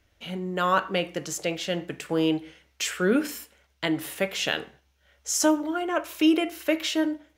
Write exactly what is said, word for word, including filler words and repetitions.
cannot make the distinction between truth and fiction. So why not feed it fiction